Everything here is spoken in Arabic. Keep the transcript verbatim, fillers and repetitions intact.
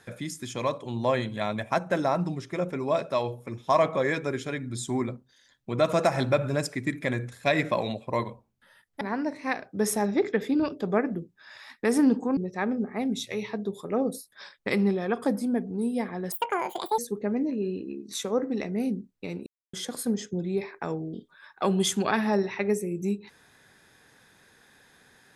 في استشارات اونلاين، يعني حتى اللي عنده مشكلة في الوقت او في الحركة يقدر يشارك بسهولة. وده فتح الباب لناس كتير كانت خايفة او محرجة. كان عندك حق، بس على فكرة في نقطة برضو لازم نكون بنتعامل معاه مش أي حد وخلاص، لأن العلاقة دي مبنية على ثقة في الأساس، وكمان الشعور بالأمان. يعني الشخص مش مريح أو أو مش مؤهل لحاجة زي دي.